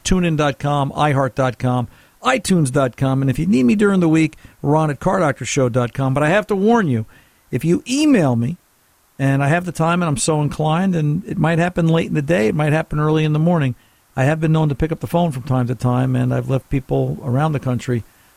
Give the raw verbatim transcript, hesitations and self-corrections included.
tune in dot com, i heart dot com, i tunes dot com, and if you need me during the week, ron at car doctor show dot com. But I have to warn you, if you email me, and I have the time and I'm so inclined, and it might happen late in the day, it might happen early in the morning, I have been known to pick up the phone from time to time, and I've left people around the country